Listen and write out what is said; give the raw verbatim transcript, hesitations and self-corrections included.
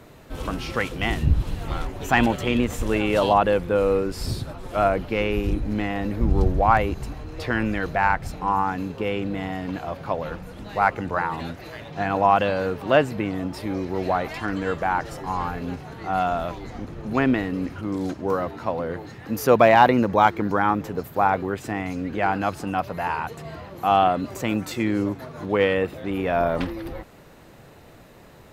from straight men. Wow. Simultaneously, a lot of those uh, gay men who were white turned their backs on gay men of color, black and brown. And a lot of lesbians who were white turned their backs on uh, women who were of color. And so by adding the black and brown to the flag, we're saying, yeah, enough's enough of that. Um, same too with the um,